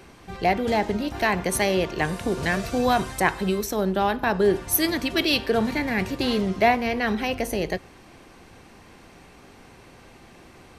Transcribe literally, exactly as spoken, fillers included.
และดูแลพื้นที่การเกษตรหลังถูกน้ำท่วมจากพายุโซนร้อนปลาบึกซึ่งอธิบดีกรมพัฒนาที่ดินได้แนะนำให้เกษตร